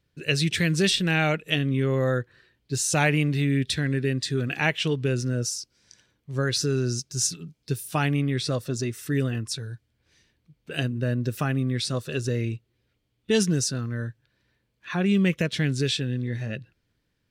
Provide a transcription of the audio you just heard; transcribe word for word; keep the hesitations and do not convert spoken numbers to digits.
As you transition out and you're deciding to turn it into an actual business versus des- defining yourself as a freelancer and then defining yourself as a business owner, how do you make that transition in your head?